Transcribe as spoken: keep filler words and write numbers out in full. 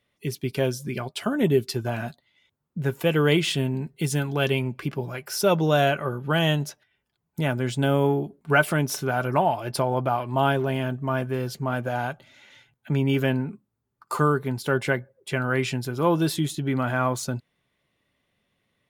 is because the alternative to that, the Federation isn't letting people like sublet or rent. Yeah, there's no reference to that at all. It's all about my land, my this, my that. I mean, even Kirk in Star Trek Generation says, oh, this used to be my house. And